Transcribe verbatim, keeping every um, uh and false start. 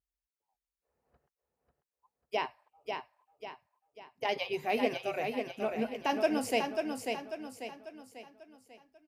Ya, ya, ya, ya, ya, ya, yo dije, ahí en la torre, ahí en la torre, no, no, tanto no sé, tanto no sé, tanto no sé, tanto no sé, tanto no sé.